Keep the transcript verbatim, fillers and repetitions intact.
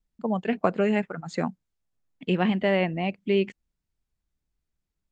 como tres, cuatro días de formación. Iba gente de Netflix,